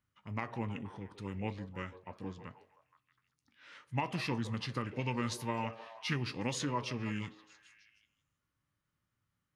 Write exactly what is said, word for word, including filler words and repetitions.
a nakloní ucho k tvojej modlitbe a prosbe. V Matúšovi sme čítali podobenstva, či už o rozsievačovi,